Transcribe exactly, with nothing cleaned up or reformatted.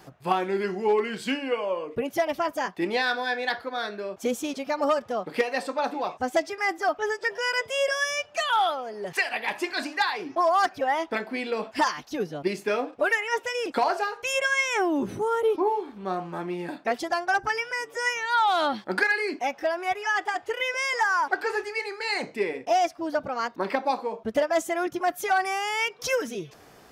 Vanno dei polizia. Punizione, forza. Teniamo, eh, mi raccomando. Sì, sì, giochiamo corto. Ok, adesso palla tua. Passaggio in mezzo, passaggio ancora, tiro e gol. Sì, ragazzi, così, dai. Oh, occhio, eh. Tranquillo. Ah, chiuso. Visto? Oh, no, è rimasta lì. Cosa? Tiro e uh, fuori. Uh, mamma mia. Calcio d'angolo, palla in mezzo e oh. Ancora lì. Eccola, mi è arrivata, trivela. Ma cosa ti viene in mente? Eh, scusa, ho provato. Manca poco. Potrebbe essere l'ultima azione. Chiusi.